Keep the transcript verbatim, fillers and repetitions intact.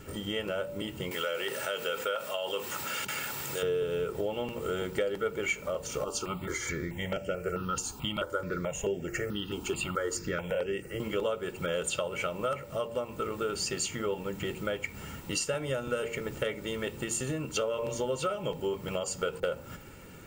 yenə mitinqləri hədəfə alıb. Onun qəribə bir açığı bir qiymətləndirməsi oldu ki, miting keçirmək istəyənləri inqilab etməyə çalışanlar adlandırıldı, seçki yolunu getmək istəməyənlər kimi təqdim etdi. Sizin cavabınız olacaqmı bu münasibətə?